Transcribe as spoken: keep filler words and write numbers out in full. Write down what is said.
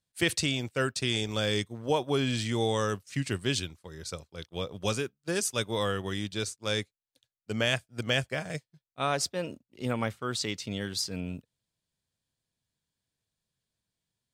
fifteen, thirteen, like, what was your future vision for yourself? Like, what was it this? Like, or were you just like the math, the math guy? Uh, I spent, you know, my first eighteen years in